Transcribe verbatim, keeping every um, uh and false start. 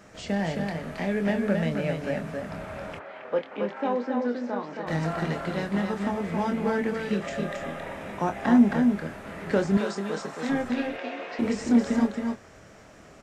Child, I remember many of them. But with thousands of songs that I have collected, I have never found one word of hatred or anger, because music was a therapy. I think it's something, something of